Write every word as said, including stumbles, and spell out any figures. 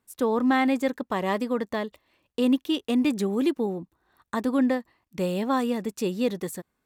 Store മാനേജർക്ക് പരാതി കൊടുത്താൽ എനിക്ക് എൻറെ ജോലി പോവും, അതുകൊണ്ട് ദയവായി അത് ചെയ്യരുത്, സർ.